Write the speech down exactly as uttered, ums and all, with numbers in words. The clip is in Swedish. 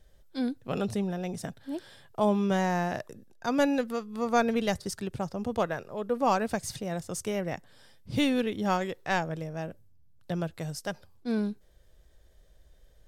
Mm. Det var något så himla länge sedan. Nej. Om eh, ja, men, vad, vad ni ville att vi skulle prata om på podden. Och då var det faktiskt flera som skrev det. Hur jag överlever den mörka hösten. Mm.